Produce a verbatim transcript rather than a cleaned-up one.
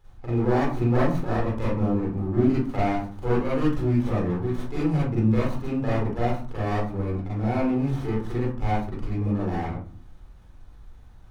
and once he rushed out of that moment and rooted fast, pulled others to each other, which thing had been thus seen by the best stars when a man in his ship should have passed between them alive.